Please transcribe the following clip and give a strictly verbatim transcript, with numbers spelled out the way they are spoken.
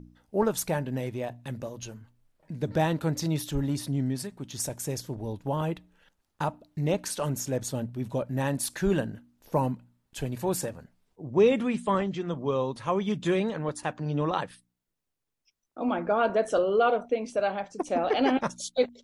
all of Scandinavia and Belgium. The band continues to release new music, which is successful worldwide. Up next on Celebsfront, we've got Nance Coolen from twenty-four seven. Where do we find you in the world? How are you doing and what's happening in your life? Oh my God, that's a lot of things that I have to tell. And I have to say,